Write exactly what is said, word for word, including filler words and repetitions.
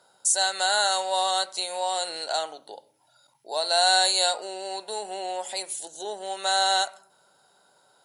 السماوات والأرض ولا يؤوده حفظهما